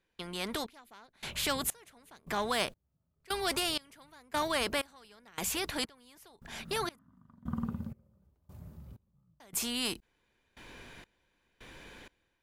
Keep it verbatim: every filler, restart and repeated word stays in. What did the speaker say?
年度票房首次重返高位。中国电影重返高位背后有哪些推动因素？又给机遇？